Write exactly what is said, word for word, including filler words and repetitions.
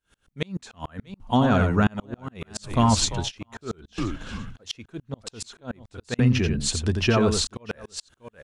Meantime, Io ran away as fast as she could, but she could not escape the vengeance of the jealous goddess,